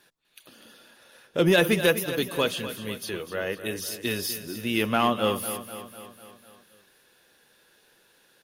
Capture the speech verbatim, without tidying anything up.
I mean, I think that's the big question for me too, right? Is is the amount of